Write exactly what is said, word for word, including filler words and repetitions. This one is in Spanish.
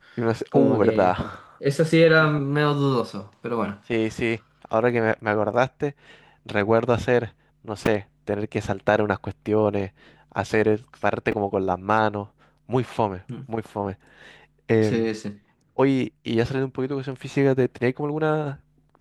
Y uno dice, uh, Como ¿verdad? que eso sí era medio dudoso, pero bueno. Sí, sí. Ahora que me, me acordaste, recuerdo hacer, no sé, tener que saltar unas cuestiones, hacer, pararte como con las manos. Muy fome, Mm. muy fome. Em, Sí, sí. Oye, y ya saliendo un poquito de educación física, ¿te tenías como alguna